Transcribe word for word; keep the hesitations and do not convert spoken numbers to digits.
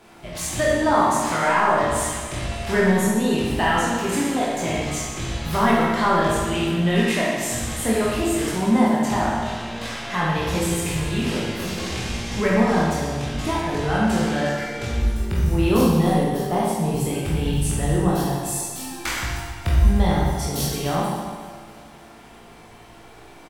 that last for hours. Rimmel's new Thousand Kisses Lip Tint. Vibrant colours leave no trace, so your kisses will never tell. How many kisses can you give? Rimmel London. Get the London look. We all know the best music needs no words. Melt into the off.